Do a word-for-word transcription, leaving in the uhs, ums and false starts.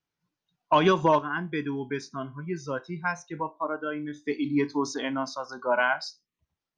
آیا واقعاً بده و بستان‌های ذاتی هست که با پارادایم فعلی توسعه ناسازگار است؟